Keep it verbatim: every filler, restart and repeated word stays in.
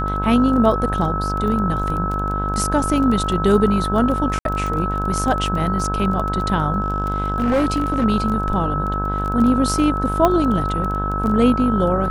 hanging about the clubs, doing nothing, discussing Mister Daubeny's wonderful treachery with such men as came up to town, and waiting for the meeting of Parliament, when he received the following letter from Lady Laura